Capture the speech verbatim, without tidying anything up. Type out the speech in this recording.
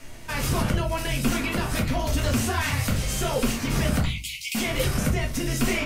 No one ain't bringing nothing cold to the side. So you better get it. Step to the stage.